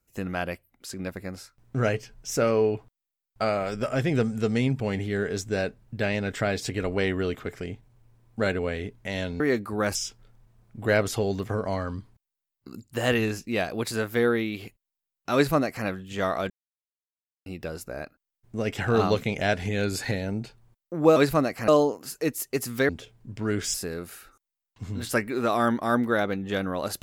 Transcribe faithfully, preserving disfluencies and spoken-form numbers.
thematic significance. Right. So uh, the, I think the the main point here is that Diana tries to get away really quickly, right away, and very aggressive, grabs hold of her arm. That is, yeah, which is a very, I always found that kind of jar. He does that. Like her um, looking at his hand. Well, I always found that kind of, well, it's, it's very Bruce. Just like the arm, arm grab in general,